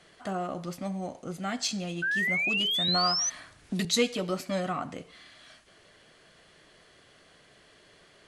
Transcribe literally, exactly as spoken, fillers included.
та обласного значення, які знаходяться на бюджеті обласної ради.